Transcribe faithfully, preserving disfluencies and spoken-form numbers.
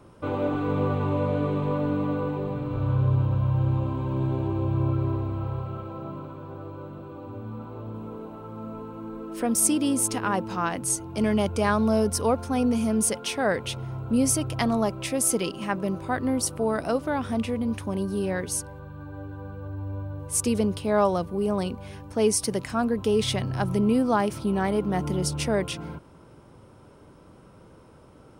From C Ds to iPods, internet downloads, or playing the hymns at church, music and electricity have been partners for over one hundred twenty years. Stephen Carroll of Wheeling plays to the congregation of the New Life United Methodist Church